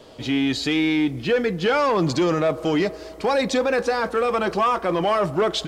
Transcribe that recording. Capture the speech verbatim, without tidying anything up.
You see Jimmy Jones doing it up for you. twenty-two minutes after eleven o'clock on the Marv Brooks